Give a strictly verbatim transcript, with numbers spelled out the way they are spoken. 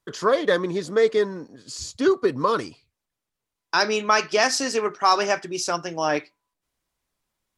trade. I mean, he's making stupid money. I mean, my guess is it would probably have to be something like